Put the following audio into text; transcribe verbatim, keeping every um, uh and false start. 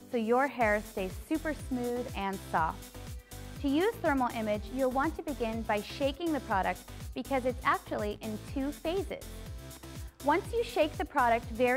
so your hair stays super smooth and soft. To use Thermal Image, you'll want to begin by shaking the product because it's actually in two phases. Once you shake the product very